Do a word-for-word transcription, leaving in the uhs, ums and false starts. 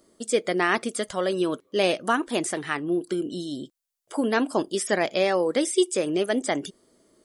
มีเจตนาที่จะทรยศและวางแผนสังหารหมู่ตื่มอีกผู้นำของอิสราเอลได้ชี้แจงในวันจันทร์ที่